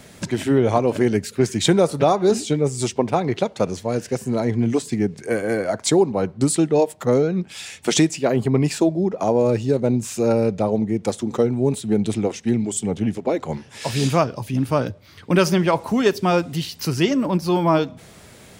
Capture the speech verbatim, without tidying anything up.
Das Gefühl, hallo Felix, grüß dich. Schön, dass du da bist. Schön, dass es so spontan geklappt hat. Das war jetzt gestern eigentlich eine lustige äh, Aktion, weil Düsseldorf, Köln versteht sich eigentlich immer nicht so gut. Aber hier, wenn es äh, darum geht, dass du in Köln wohnst und wir in Düsseldorf spielen, musst du natürlich vorbeikommen. Auf jeden Fall, auf jeden Fall. Und das ist nämlich auch cool, jetzt mal dich zu sehen und so mal